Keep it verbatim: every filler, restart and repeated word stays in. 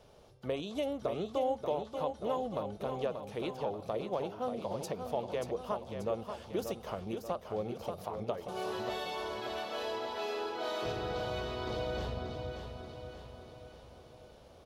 美英等多國及歐盟近日企圖詆毀香港情況嘅抹黑言論，表示強烈不滿同反對。